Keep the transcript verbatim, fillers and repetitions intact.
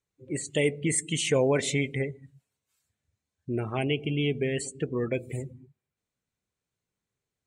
इस टाइप की इसकी शॉवर शीट है, नहाने के लिए बेस्ट प्रोडक्ट है।